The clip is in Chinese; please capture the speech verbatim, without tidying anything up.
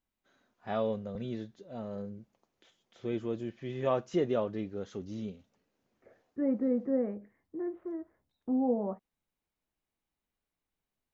还有能力，嗯、所以说就必须要戒掉这个手机瘾。对对对，但是我